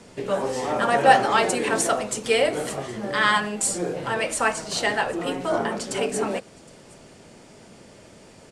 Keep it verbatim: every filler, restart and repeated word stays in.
And I've learned that I do have something to give, and I'm excited to share that with people and to take something